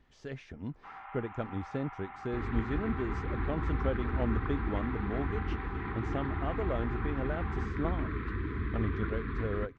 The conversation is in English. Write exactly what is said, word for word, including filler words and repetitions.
session, Credit Company Centric says New Zealanders are concentrating on the big one, the mortgage, and some other loans are being allowed to slide. Managing Director